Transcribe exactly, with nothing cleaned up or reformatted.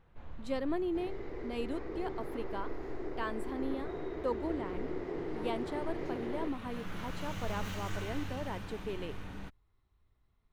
जर्मनीने नैऋत्य Africa, Tanzania, Togoland यांच्यावर पहिल्या महायुद्धाच्या पराभवापर्यंत राज्य केले.